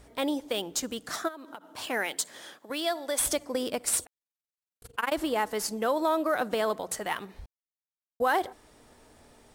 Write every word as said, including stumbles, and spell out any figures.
anything to become a parent realistically expect I V F is no longer available to them? What